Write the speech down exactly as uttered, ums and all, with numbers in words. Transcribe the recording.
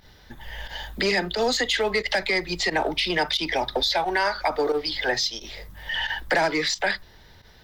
Během toho se člověk také více naučí například o saunách a borových lesích. Právě vztah